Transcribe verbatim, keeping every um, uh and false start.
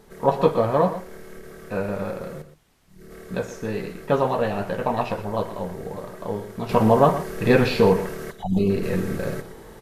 رحت القاهرة آه، بس كذا مرة، يعني تقريبا عشر مرات أو أو اتناشر مرة غير الشغل. يعني ال-